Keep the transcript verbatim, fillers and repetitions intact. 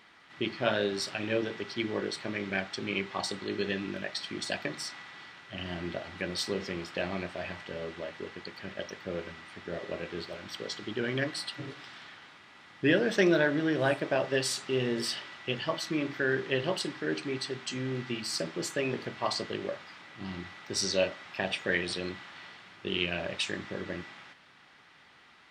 because I know that the keyboard is coming back to me possibly within the next few seconds, and I'm going to slow things down if I have to like look at the, at the code and figure out what it is that I'm supposed to be doing next. The other thing that I really like about this is it helps me encourage, it helps encourage me to do the simplest thing that could possibly work. Um, this is a catchphrase in the uh, Extreme Programming